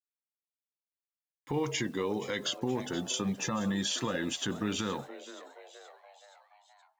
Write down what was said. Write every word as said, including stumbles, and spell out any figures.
Portugal exported some Chinese slaves to Brazil.